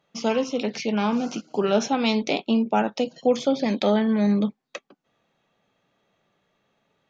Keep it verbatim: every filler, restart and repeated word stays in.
Un profesor seleccionado meticulosamente imparte cursos en todo el mundo.